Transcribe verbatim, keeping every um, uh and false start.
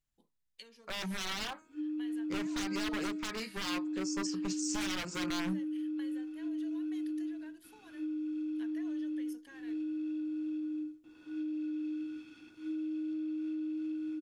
Eu joguei uhum. mas até eu, faria, hoje... eu faria igual, porque eu sou supersticiosa, né? Mas até hoje eu lamento ter jogado fora. Até hoje eu penso, cara...